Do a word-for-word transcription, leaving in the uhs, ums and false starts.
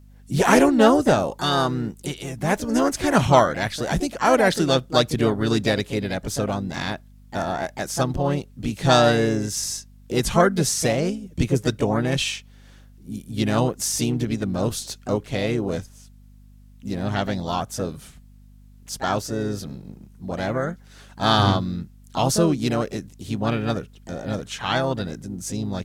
Yeah, I don't know though. Um, it, it, that's that one's kind of hard actually. I think I would actually love, like to do a really dedicated episode on that uh, at some point, because it's hard to say, because the Dornish, you know, seem to be the most okay with, you know, having lots of spouses and whatever. Um, also, you know, it, he wanted another uh, another child, and it didn't seem like